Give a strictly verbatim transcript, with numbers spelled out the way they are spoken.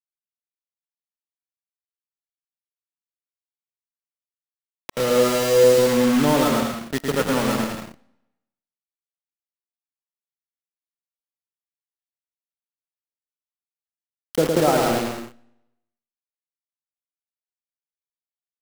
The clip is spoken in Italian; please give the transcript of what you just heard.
Uh, Nolan, Christopher Nolan. Shutter Island.